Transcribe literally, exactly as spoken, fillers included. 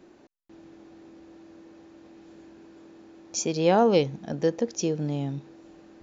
сериалы детективные